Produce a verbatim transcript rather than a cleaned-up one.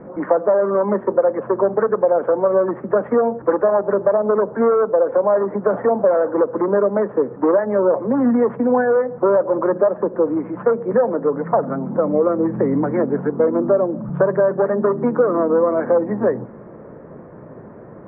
Y faltaban unos meses para que se complete, para llamar la licitación, pero estamos preparando los pliegos para llamar a licitación para que los primeros meses del año dos mil diecinueve pueda concretarse estos dieciséis kilómetros que faltan. Estamos hablando de dieciséis, imagínate, se pavimentaron cerca de cuarenta y pico, no me van a dejar dieciséis.